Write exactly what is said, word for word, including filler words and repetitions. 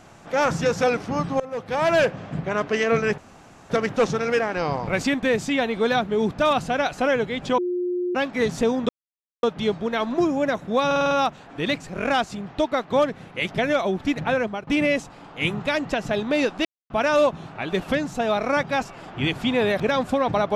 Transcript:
Gracias al fútbol local, gana Peñarol en este amistoso en el verano. Recién te decía, Nicolás, me gustaba Sara, Sara lo que ha hecho arranque del segundo tiempo. Una muy buena jugada del ex Racing. Toca con el canero Agustín Álvarez Martínez. Enganchas al medio, parado al defensa de Barracas y define de gran forma para